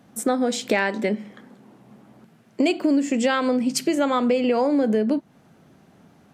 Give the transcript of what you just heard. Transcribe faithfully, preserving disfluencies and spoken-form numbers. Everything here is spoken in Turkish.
Hoş geldin. Ne konuşacağımın hiçbir zaman belli olmadığı bu